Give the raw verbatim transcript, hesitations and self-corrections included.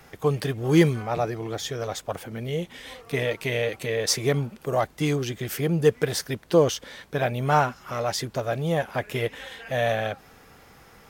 contribuïm a la divulgació de l'esport femení, que, que, que siguem proactius i que fem de prescriptors per animar a la ciutadania a que eh,